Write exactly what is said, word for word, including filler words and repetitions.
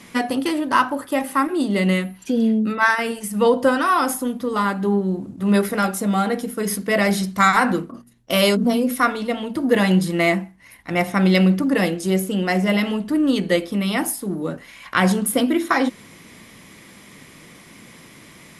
já tem que ajudar porque é família, né? Sim. Mas voltando ao assunto lá do, do meu final de semana, que foi super agitado, é, eu tenho família muito grande, né? A minha família é muito grande, e assim, mas ela é muito unida, que nem a sua. A gente sempre faz